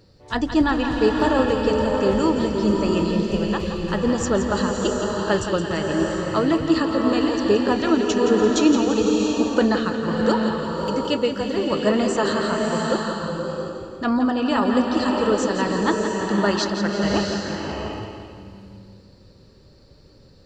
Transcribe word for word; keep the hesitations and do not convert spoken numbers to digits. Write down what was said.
ಅದಕ್ಕೆ ನಾವಿಲ್ಲಿ ಪೇಪರ್ ಅವಲಕ್ಕಿ ಅಥವಾ ತೆಳು ಅವಲಕ್ಕಿ ಅಂತ ಏನು ಹೇಳ್ತೀವಲ್ಲ ಅದನ್ನು ಸ್ವಲ್ಪ ಹಾಕಿ ಕಲಿಸ್ಕೊತಾ ಇದ್ದೀನಿ. ಅವಲಕ್ಕಿ ಹಾಕಿದ್ಮೇಲೆ ಬೇಕಾದರೆ ಒಂಚೂರು ರುಚಿ ನೋಡಿ ಉಪ್ಪನ್ನು ಹಾಕಬಹುದು. ಇದಕ್ಕೆ ಬೇಕಾದರೆ ಒಗ್ಗರಣೆ ಸಹ ಹಾಕಬಹುದು. ನಮ್ಮ ಮನೆಯಲ್ಲಿ ಅವಲಕ್ಕಿ ಹಾಕಿರೋ ಸಲಾಡನ್ನು ತುಂಬ ಇಷ್ಟಪಡ್ತಾರೆ.